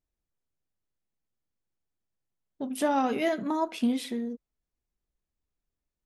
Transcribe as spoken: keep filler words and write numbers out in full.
我不知道，因为猫平时